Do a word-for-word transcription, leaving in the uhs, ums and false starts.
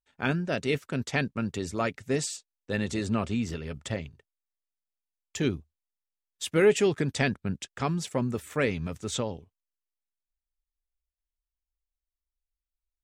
and that if contentment is like this, then it is not easily obtained. two. Spiritual contentment comes from the frame of the soul.